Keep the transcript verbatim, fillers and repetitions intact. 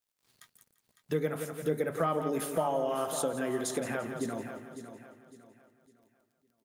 they're gonna they're gonna probably fall off. So now you're just gonna have you know